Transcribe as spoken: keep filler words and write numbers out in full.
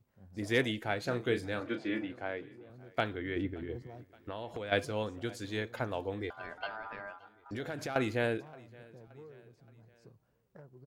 你直接离开，像 Grace 那样就直接离开半个月一个月，然后回来之后你就直接看老公脸，你就看家里现在。